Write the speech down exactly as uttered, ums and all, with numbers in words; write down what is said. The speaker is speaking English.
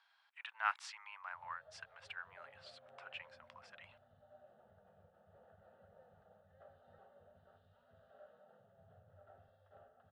You did not see me, my lord, said Mister Emilius with touching simplicity.